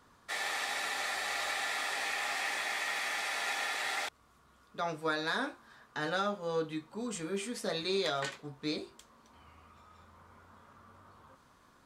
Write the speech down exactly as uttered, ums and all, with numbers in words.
Donc voilà, alors euh, du coup je veux juste aller euh, couper.